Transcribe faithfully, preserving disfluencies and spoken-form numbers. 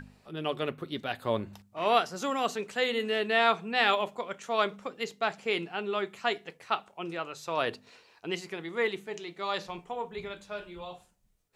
and then I'm going to put you back on. All right, so it's all nice and clean in there now. Now I've got to try and put this back in and locate the cup on the other side. And this is going to be really fiddly, guys, so I'm probably going to turn you off.